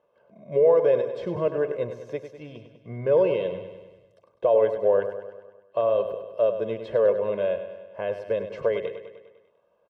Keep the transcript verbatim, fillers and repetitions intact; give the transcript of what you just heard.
more than two hundred sixty million dollars worth of, of the new Terra Luna has been traded.